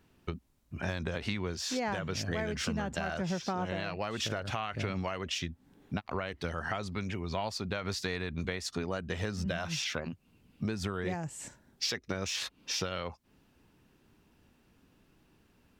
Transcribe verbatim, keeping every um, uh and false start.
And uh, he was yeah. devastated. Why would she not talk to her father? Yeah, why would sure. she not talk yeah. to him? Why would she not write to her husband, who was also devastated and basically led to his mm-hmm. death from misery, yes. sickness. So